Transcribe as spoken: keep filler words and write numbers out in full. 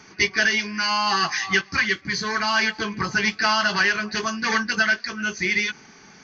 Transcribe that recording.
കരയുന്ന എത്ര എപ്പിസോഡായിട്ടും പ്രസവിക്കാതെ വയറം ചുമന്നുകൊണ്ട് നടക്കുന്ന സീരിയൽ